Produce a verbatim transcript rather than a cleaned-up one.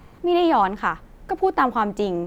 ไม่ได้ย้อนค่ะก็พูดตามความจริง